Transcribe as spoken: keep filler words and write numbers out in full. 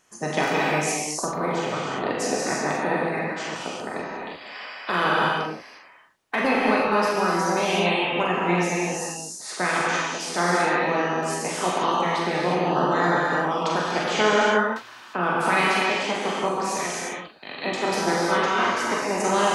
the Japanese corporation behind it, so it's got that good international footprint. Um, I think what most ones made, one of the reasons Scratch started was to help authors be a little more aware of the long-term picture, um, financial picture for books in terms of their contracts, because a lot of